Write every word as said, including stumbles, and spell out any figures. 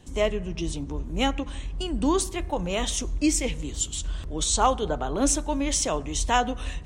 Ministério do Desenvolvimento, Indústria, Comércio e Serviços. O saldo da balança comercial do Estado